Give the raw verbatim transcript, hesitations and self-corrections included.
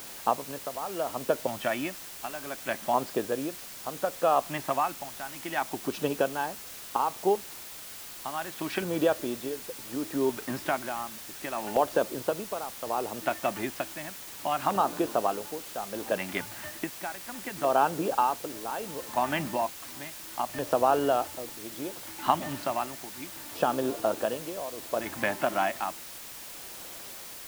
आप अपने सवाल हम तक पहुंचाइए अलग अलग प्लेटफॉर्म्स के ज़रिए। हम तक अपने सवाल पहुंचाने के लिए आपको कुछ नहीं करना है, आपको हमारे social media pages YouTube, Instagram, इसके अलावा व्हाट्सएप, इन सभी पर आप सवाल हम तक का भेज सकते हैं और हम आपके सवालों को शामिल करेंगे। इस कार्यक्रम के दौरान भी आप लाइव कमेंट बॉक्स में अपने सवाल भेजिए, हम उन सवालों को भी शामिल करेंगे और उस पर एक बेहतर राय आप